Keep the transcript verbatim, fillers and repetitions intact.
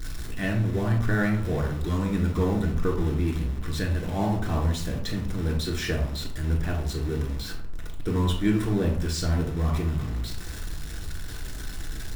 and the wide prairie border, glowing in the gold and purple of evening, presented all the colors that tint the lips of shells and the petals of lilies. The most beautiful lake this side of the Rocky Mountains.